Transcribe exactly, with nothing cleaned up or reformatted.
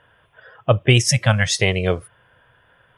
a basic understanding of